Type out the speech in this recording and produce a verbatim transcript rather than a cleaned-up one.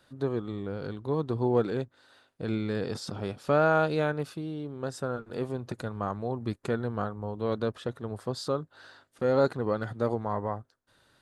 قدر ال- الجهد هو الايه ال- الصحيح. فيعني في مثلا ايفنت كان معمول بيتكلم عن الموضوع ده بشكل مفصل، فايه رأيك نبقى نحضره مع بعض؟